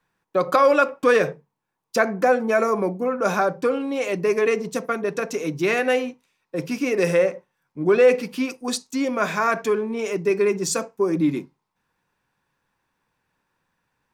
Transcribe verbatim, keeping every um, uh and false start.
to Kaolack toya caggal nyalawma gulɗo haa tolni e degereji capanɗe tati e jeenayi e kikiiɗe he nguleeki ki ustiima haa tolni e degereji sappo e ɗiɗi